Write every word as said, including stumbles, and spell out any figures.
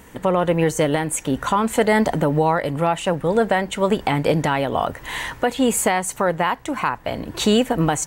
Volodymyr Zelensky confident the war in Russia will eventually end in dialogue. But he says for that to happen, Kyiv must